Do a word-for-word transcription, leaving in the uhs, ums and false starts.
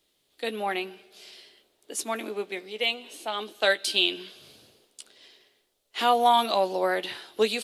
Good morning. This morning we will be reading Psalm thirteen. How long, O Lord, will you